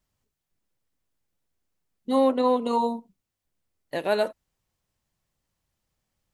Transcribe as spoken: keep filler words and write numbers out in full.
نو نو نو. غلط.